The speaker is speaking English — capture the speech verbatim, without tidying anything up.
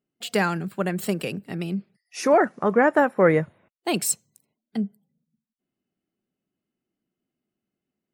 down of what I'm thinking, I mean. Sure, I'll grab that for you. Thanks. And